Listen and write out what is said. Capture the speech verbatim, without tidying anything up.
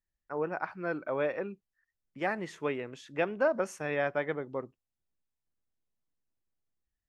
اولها احنا الاوائل، يعني شويه مش جامده بس هي هتعجبك برضو.